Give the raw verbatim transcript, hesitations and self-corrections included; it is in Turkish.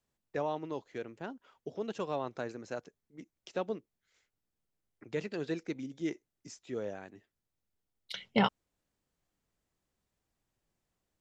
devamını okuyorum falan. O konuda çok avantajlı mesela. Bir kitabın gerçekten özellikle bilgi istiyor yani. Ya